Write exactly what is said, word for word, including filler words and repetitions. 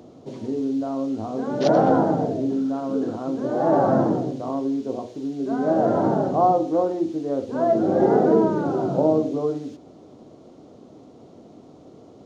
श्री वृंदावन धाम की श्री वृंदावन धाम की स्वामी तो भक्तवृंद की all glory to their all glory